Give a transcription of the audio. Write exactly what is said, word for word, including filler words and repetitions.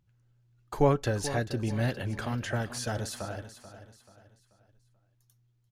Quotas had to be met and contracts satisfied.